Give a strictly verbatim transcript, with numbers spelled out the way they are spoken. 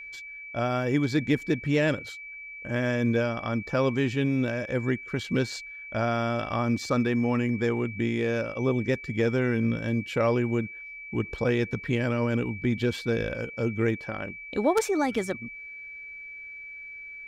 Uh, he was a gifted pianist. And uh, on television, uh, every Christmas, uh, on Sunday morning, there would be a, a little get-together, and, and Charlie would, would play at the piano, and it would be just a, a great time. What was he like as a